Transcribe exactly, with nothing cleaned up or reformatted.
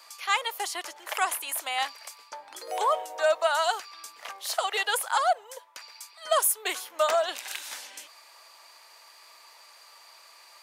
Keine verschütteten Frosties mehr. Wunderbar. Schau dir das an. Lass mich mal.